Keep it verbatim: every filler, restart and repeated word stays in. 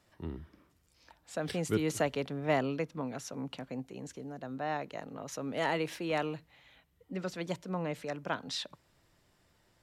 Mm. Sen finns det ju säkert väldigt många som kanske inte är inskrivna den vägen och som är i fel, det måste vara jättemånga i fel bransch.